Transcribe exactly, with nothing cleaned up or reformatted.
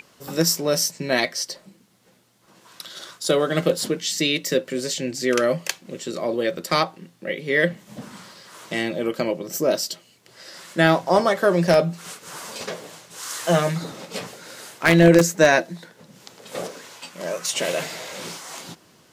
this list next. So we're going to put switch C to position zero, which is all the way at the top, right here, and it'll come up with this list. Now, on my Carbon Cub, um, I noticed that, alright, let's try to,